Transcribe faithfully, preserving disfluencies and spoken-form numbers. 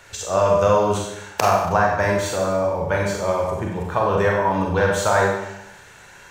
Of those uh, black banks uh, or banks uh, for people of color there on the website.